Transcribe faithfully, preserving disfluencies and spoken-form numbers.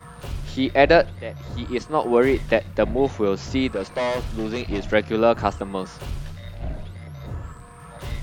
He added that he is not worried that the move will see the stores losing its regular customers.